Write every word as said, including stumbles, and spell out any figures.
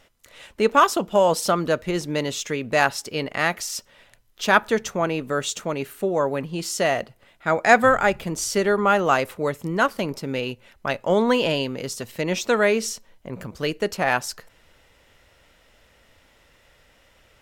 The Apostle Paul summed up his ministry best in Acts chapter twenty, verse twenty-four, when he said, "However, I consider my life worth nothing to me. My only aim is to finish the race and complete the task."